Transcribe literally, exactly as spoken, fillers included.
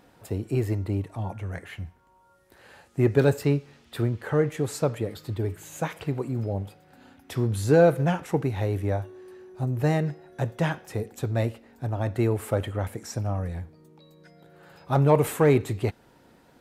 is indeed art direction. The ability to encourage your subjects to do exactly what you want, to observe natural behaviour and then adapt it to make an ideal photographic scenario. I'm not afraid to get